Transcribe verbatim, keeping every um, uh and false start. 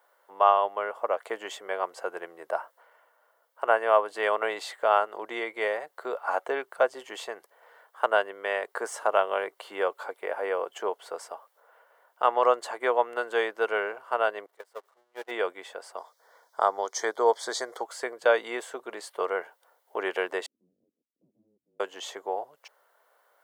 마음을 허락해 주심에 감사드립니다. 하나님 아버지, 오늘 이 시간 우리에게 그 아들까지 주신 하나님의 그 사랑을 기억하게 하여 주옵소서. 아무런 자격 없는 저희들을 하나님께서 긍휼히 여기셔서 아무 죄도 없으신 독생자 예수 그리스도를 우리를 대신 주시고